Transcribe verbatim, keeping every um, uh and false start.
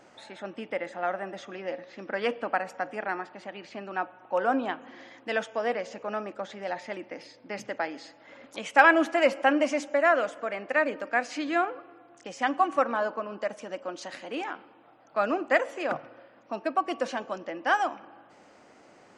si son títeres a la orden de su líder, sin proyecto para esta tierra más que seguir siendo una colonia de los poderes económicos y de las élites de este país. Estaban ustedes tan desesperados por entrar y tocar sillón que se han conformado con un tercio de consejería, con un tercio. ¿Con qué poquito se han contentado?